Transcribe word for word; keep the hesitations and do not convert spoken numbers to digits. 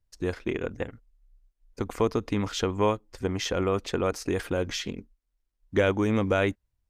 אצליח להירדם. תוקפות אותי מחשבות ומשאלות שלא אצליח להגשים. געגועים הבית